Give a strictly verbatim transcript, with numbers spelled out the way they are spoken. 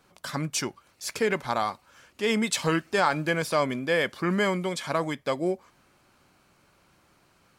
감축, 스케일을 봐라. 게임이 절대 안 되는 싸움인데 불매운동 잘하고 있다고